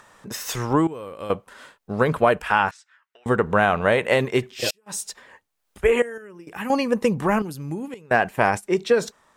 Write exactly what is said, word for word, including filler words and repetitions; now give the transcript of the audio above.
threw a, a rink-wide pass over to Brown, right? And it yep. just barely, I don't even think Brown was moving that fast. It just